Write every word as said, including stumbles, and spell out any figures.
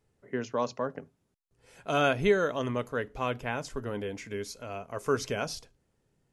Here's Ross Parkin. Uh, here on the Muckrake Podcast, we're going to introduce uh, our first guest.